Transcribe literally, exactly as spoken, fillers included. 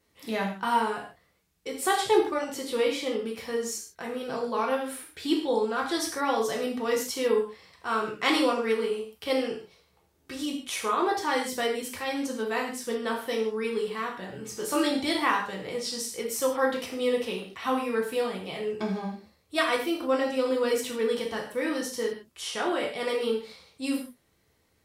Yeah. Uh, it's such an important situation because, I mean, a lot of people, not just girls, I mean, boys too, um, anyone really, can be traumatized by these kinds of events when nothing really happens. But something did happen. It's just, it's so hard to communicate how you were feeling. And mm-hmm. yeah, I think one of the only ways to really get that through is to show it. And I mean, you've